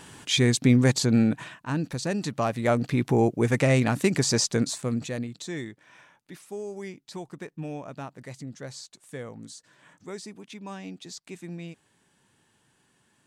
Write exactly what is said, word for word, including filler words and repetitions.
She has been written and presented by the young people with, again, I think assistance from Jenny too. Before we talk a bit more about the Getting Dressed films, Rosie, would you mind just giving me